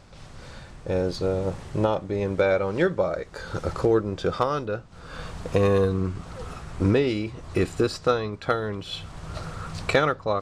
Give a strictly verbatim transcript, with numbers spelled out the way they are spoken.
as uh, not being bad on your bike. According to Honda and me, if this thing turns counterclockwise